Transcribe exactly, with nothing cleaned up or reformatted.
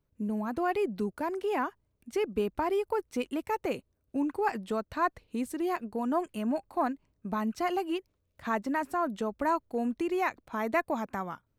ᱱᱚᱶᱟ ᱫᱚ ᱟᱹᱰᱤ ᱫᱩᱠᱟᱱ ᱜᱮᱭᱟ ᱡᱮ ᱵᱮᱯᱟᱨᱤᱭᱟᱹ ᱠᱚ ᱪᱮᱫ ᱞᱮᱠᱟᱛᱮ ᱩᱱᱠᱩᱣᱟᱜ ᱡᱚᱛᱷᱟᱛ ᱦᱤᱸᱥ ᱨᱮᱭᱟᱜ ᱜᱚᱱᱚᱝ ᱮᱢᱚᱜ ᱠᱷᱚᱱ ᱵᱟᱧᱪᱟᱜ ᱞᱟᱹᱜᱤᱫ ᱠᱷᱟᱡᱱᱟ ᱥᱟᱶ ᱡᱚᱯᱲᱟᱣ ᱠᱚᱢᱛᱤ ᱨᱮᱭᱟᱜ ᱯᱷᱟᱭᱫᱟ ᱠᱚ ᱦᱟᱛᱟᱣᱟ ᱾